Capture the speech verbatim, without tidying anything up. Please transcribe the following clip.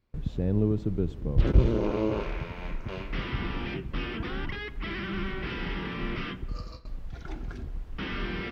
San Luis Obispo.